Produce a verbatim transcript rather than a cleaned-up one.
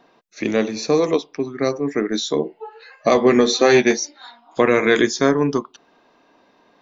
Finalizados los posgrados regresó a Buenos Aires para realizar un doctorado.